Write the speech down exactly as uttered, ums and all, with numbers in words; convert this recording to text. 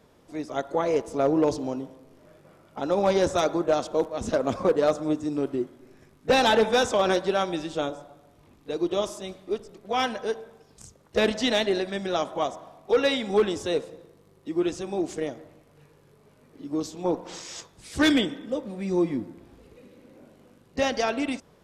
Face are quiet, like who lost money. I know one year I go dash up, I said, no, they ask me waiting no day. Then at the verse for Nigerian musicians, they could just sing. One, thirty-three, and they make me laugh past. Only him hold himself. You go the same old friend. You go smoke. Free me. No, we hold you. Then they are lyrics.